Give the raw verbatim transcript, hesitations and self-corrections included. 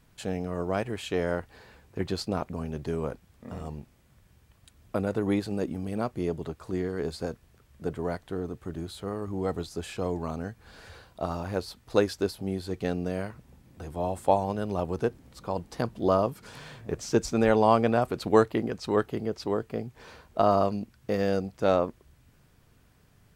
or a writer share, they're just not going to do it. Mm-hmm. um, another reason that you may not be able to clear is that the director or the producer or whoever's the showrunner uh, has placed this music in there. They've all fallen in love with it. It's called temp love. It sits in there long enough. It's working, it's working, it's working. Um, and uh,